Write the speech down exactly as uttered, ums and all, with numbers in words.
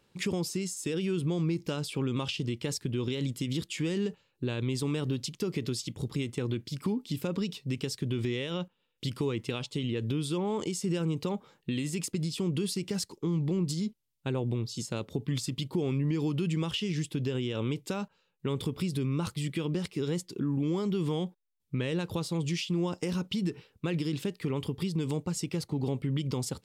Concurrencée sérieusement Meta sur le marché des casques de réalité virtuelle, la maison mère de TikTok est aussi propriétaire de Pico qui fabrique des casques de V R. Pico a été racheté il y a deux ans et ces derniers temps, les expéditions de ces casques ont bondi. Alors bon, si ça a propulsé Pico en numéro deux du marché juste derrière Meta, l'entreprise de Mark Zuckerberg reste loin devant. Mais la croissance du chinois est rapide malgré le fait que l'entreprise ne vend pas ses casques au grand public dans certains